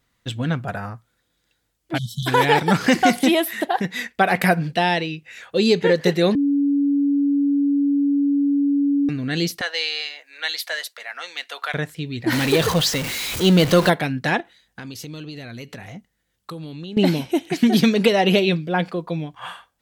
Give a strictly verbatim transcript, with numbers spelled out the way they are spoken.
es buena para, para celebrar, ¿no? La fiesta. Para cantar y... Oye, pero te tengo una lista de una lista de espera, ¿no? Y me toca recibir a María José y me toca cantar, a mí se me olvida la letra, ¿eh? Como mínimo. Yo me quedaría ahí en blanco como...